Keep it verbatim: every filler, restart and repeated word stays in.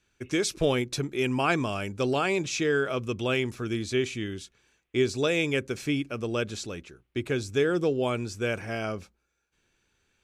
At this point, to, in my mind, the lion's share of the blame for these issues is laying at the feet of the legislature, because they're the ones that have